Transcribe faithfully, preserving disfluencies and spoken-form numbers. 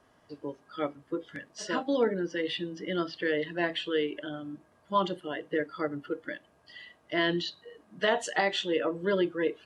carbon footprint. A couple organizations in Australia have actually um, quantified their carbon footprint, and that's actually a really great